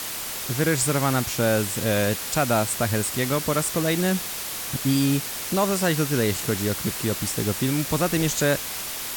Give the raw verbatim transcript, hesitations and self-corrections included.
wyreżyserowana przez e, Chada Stahelskiego po raz kolejny i no w zasadzie to tyle, jeśli chodzi o krótki opis tego filmu. Poza tym jeszcze